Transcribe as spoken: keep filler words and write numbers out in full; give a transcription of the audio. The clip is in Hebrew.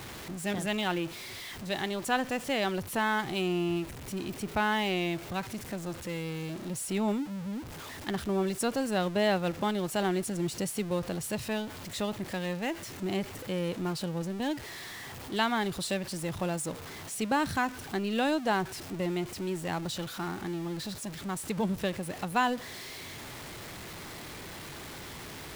זה, זה נראה לי. ואני רוצה לתת המלצה טיפה פרקטית כזאת לסיום. אנחנו ממליצות על זה הרבה, אבל פה אני רוצה להמליץ על זה משתי סיבות, על הספר תקשורת מקרבת, מאת מרשל רוזנברג. למה אני חושבת שזה יכול לעזור? סיבה אחת, אני לא יודעת באמת מי זה אבא שלך, אני מרגישה שקצת נכנסתי בו בפרק הזה, אבל